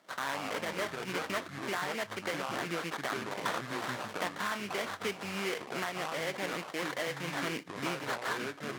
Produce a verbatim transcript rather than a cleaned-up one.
rein oder noch, noch kleiner zu denken an diesen Stammtisch. Da kamen Gäste, die meine Eltern und Großeltern schon ewig kannten.